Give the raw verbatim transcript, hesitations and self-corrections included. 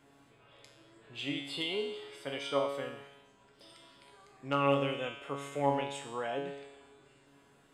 G T finished off in none other than Performance Red.